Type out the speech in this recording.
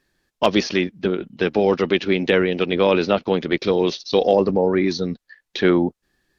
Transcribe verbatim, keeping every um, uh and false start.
obviously the, the border between Derry and Donegal is not going to be closed, so all the more reason to